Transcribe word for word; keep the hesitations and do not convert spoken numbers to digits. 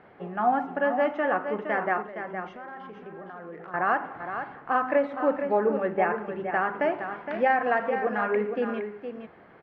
Din nouăsprezece, la Curtea de Apel Timișoara și Tribunalul Arad, a crescut volumul de activitate, iar la Tribunalul Timișoara